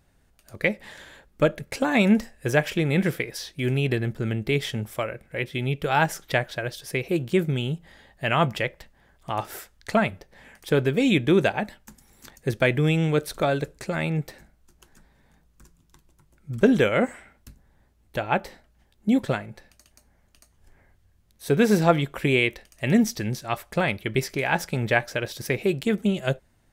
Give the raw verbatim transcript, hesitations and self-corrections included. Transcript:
okay? But client is actually an interface. You need an implementation for it, right? You need to ask Jack Status to say, hey, give me an object of client. So the way you do that is by doing what's called a client builder dot new client. So this is how you create an instance of client. You're basically asking Jack Status to say, hey, give me a